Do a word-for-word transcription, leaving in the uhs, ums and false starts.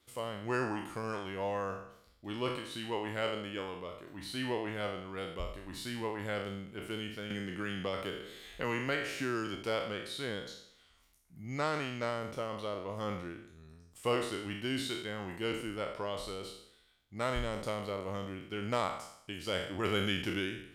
find where we currently are. We look and see what we have in the yellow bucket. We see what we have in the red bucket. We see what we have, in, if anything, in the green bucket. And we make sure that that makes sense. ninety-nine times out of one hundred, mm-hmm. folks that we do sit down, we go through that process, ninety-nine times out of one hundred, they're not exactly where they need to be.